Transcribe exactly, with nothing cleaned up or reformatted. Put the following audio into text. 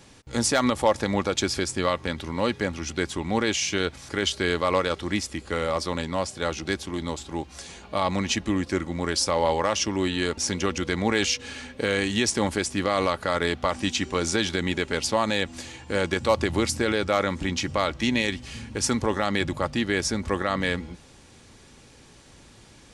Înseamnă foarte mult acest festival pentru noi, pentru județul Mureș, crește valoarea turistică a zonei noastre, a județului nostru, a municipiului Târgu Mureș sau a orașului Sfânt Georgiu de Mureș. Este un festival la care participă zeci de mii de persoane de toate vârstele, dar în principal tineri. Sunt programe educative, sunt programe